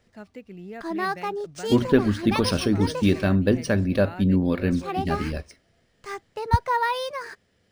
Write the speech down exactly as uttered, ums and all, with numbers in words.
Urte guztiko sasoi guztietan beltzak dira pinu horren pinadiak.